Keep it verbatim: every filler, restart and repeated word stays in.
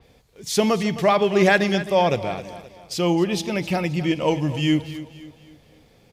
Some of you probably hadn't even thought about it. So we're just going to kind of give you an overview.